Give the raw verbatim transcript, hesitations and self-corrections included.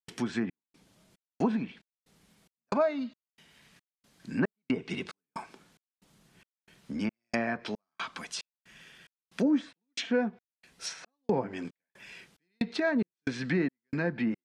пузырь пузырь. Давай на тебе переплывем. Нет, лапоть. Пусть лучше соломинка перетянется с берега на берег.